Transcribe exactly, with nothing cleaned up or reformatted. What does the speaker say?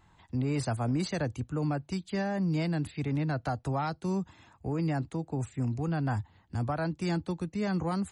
Ny zava-misy ara-diplomatika ny ainan'ny firenena tato ato hoy ny antoko fiombonana. Nambaran'ity antoko ity androany